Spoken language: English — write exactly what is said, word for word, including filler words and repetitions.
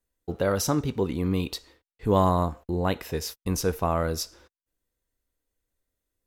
There are some people that you meet who are like this insofar as